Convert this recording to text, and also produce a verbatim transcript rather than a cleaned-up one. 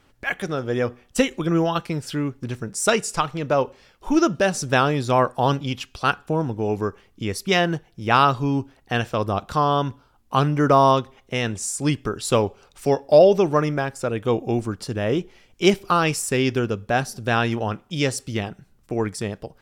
Back in the video. Today we're going to be walking through the different sites, talking about who the best values are on each platform. We'll go over E S P N, Yahoo, N F L dot com, Underdog, and Sleeper. So for all the running backs that I go over today, if I say they're the best value on E S P N, for example,